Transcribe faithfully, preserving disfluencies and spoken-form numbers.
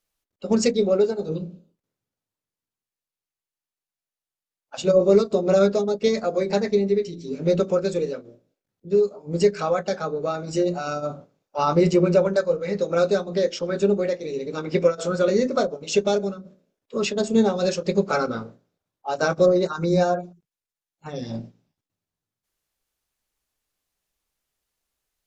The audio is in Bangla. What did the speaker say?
তখন সে কি বললো জানো তুমি? আসলে ও বললো তোমরা হয়তো আমাকে আহ, বই খাতা কিনে দিবে ঠিকই, আমি তো পড়তে চলে যাবো, কিন্তু আমি যে খাবারটা খাবো বা আমি যে আহ আমি জীবনযাপনটা করবো, হ্যাঁ তোমরা হয়তো আমাকে এক সময়ের জন্য বইটা কিনে দিলে, কিন্তু আমি কি পড়াশোনা চালিয়ে যেতে পারবো? নিশ্চয়ই পারবো না। তো সেটা শুনে না আমাদের সত্যি খুব খারাপ লাগে। আর তারপর ওই আমি আর, হ্যাঁ